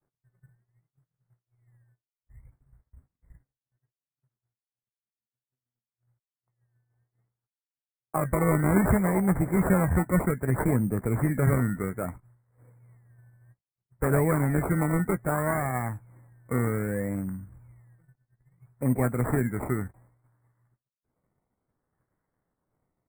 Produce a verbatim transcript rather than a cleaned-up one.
Ah, perdón, avísame ahí, me fijé, ya bajó casi a trescientos, trescientos veinte acá. Pero bueno, en ese momento estaba eh, en cuatrocientos, sí.